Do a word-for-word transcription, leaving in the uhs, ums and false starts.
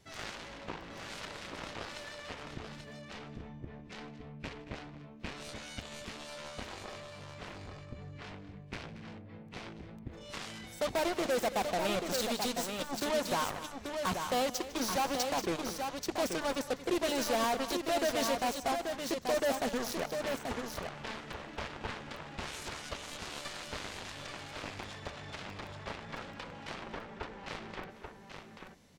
São quarenta e dois apartamentos divididos em duas alas, a sede e java de cabelo, que possui uma vista privilegiada de toda a vegetação de toda essa região.